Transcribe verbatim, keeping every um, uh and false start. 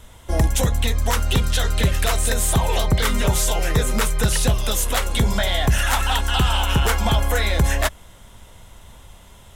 Twerk it, work it, jerk it, cause it's all up in your soul. It's Mister Chef, the Spank You Man. Ha ha ha, with my friends.